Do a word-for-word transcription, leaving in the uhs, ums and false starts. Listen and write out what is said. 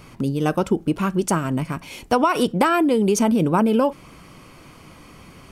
นี้แล้วก็ถูกวิพากษ์วิจารณ์นะคะแต่ว่าอีกด้านนึงดิฉันเห็นว่าในโลก